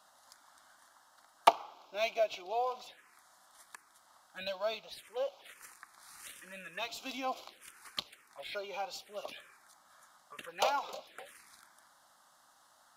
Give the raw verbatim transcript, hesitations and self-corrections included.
Now you got your logs, and they're ready to split. And in the next video, I'll show you how to split them. But for now,